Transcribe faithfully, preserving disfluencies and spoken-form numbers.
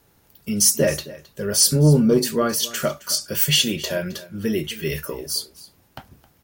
Instead, there are small motorized trucks officially termed village vehicles.